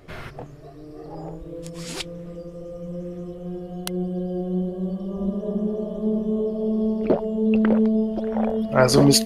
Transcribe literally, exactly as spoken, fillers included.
Also müssen